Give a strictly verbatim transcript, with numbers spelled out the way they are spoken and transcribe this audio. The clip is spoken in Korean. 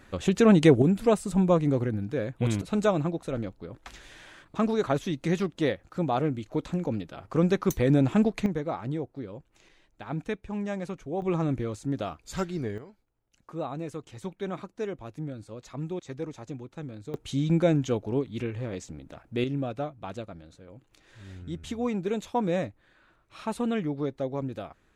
실제로는 이게 온두라스 선박인가 그랬는데 어쨌든 음. 선장은 한국 사람이었고요. 한국에 갈 수 있게 해줄게 그 말을 믿고 탄 겁니다. 그런데 그 배는 한국행 배가 아니었고요. 남태평양에서 조업을 하는 배였습니다. 사기네요. 그 안에서 계속되는 학대를 받으면서 잠도 제대로 자지 못하면서 비인간적으로 일을 해야 했습니다. 매일마다 맞아가면서요. 음. 이 피고인들은 처음에 하선을 요구했다고 합니다.